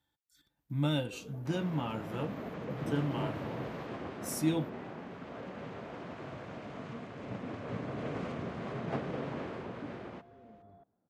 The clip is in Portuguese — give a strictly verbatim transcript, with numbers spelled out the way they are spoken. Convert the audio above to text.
Mas da Marvel, da Marvel, se eu